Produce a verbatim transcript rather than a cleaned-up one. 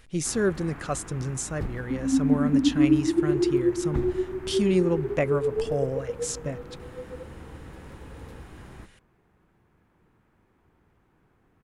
He served in the customs in Siberia, somewhere on the Chinese frontier, some puny little beggar of a Pole, I expect.